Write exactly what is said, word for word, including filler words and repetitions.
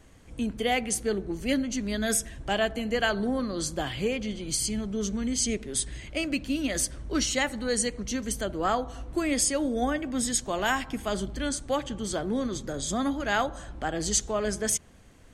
entregues pelo governo de Minas para atender alunos da rede de ensino dos municípios. Em Biquinhas, o chefe do Executivo Estadual conheceu o ônibus escolar que faz o transporte dos alunos da zona rural para as escolas da cidade.